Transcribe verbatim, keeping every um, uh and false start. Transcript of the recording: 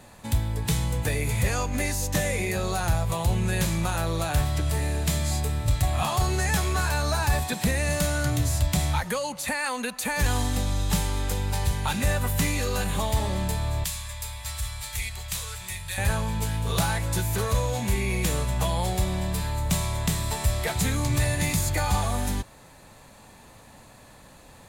They help me stay alive. On them my life depends. On them my life depends. I go town to town, I never feel at home. People put me down, like to throw me a bone. Got too many scars.